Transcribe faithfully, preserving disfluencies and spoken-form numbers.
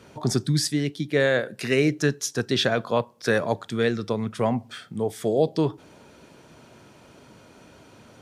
Und so die Auswirkungen geredet, das ist auch gerade aktuell der Donald Trump noch vor der